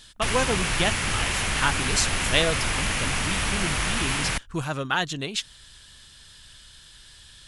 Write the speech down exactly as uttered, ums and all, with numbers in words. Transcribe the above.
But whether we get life, happiness, or fail to, then we human beings who have imagination